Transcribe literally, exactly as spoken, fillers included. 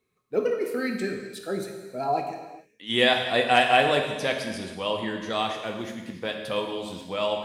They're going to be three and two. It's crazy, but I like it. Yeah, I, I, I like the Texans as well here, Josh. I wish we could bet totals as well.